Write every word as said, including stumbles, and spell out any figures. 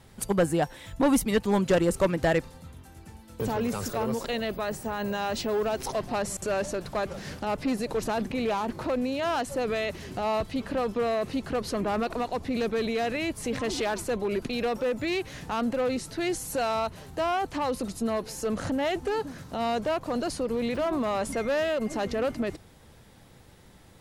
წყობაზეა. მოვისმინოთ ლომჯარიას კომენტარი. ძალის გამოყენებას ან შეურაცხყოფას, ასე ვთქვათ, ფიზიკურს ადგილი არ ქონია, ასევე ფიქრობ ფიქრობს, რომ დამაკმაყოფილებელი არის ციხეში არსებული პირობები ამ დროისთვის და თავს გრძნობს მხნედ და ქონდა სურვილი, რომ ასევე საჯაროდ მეტ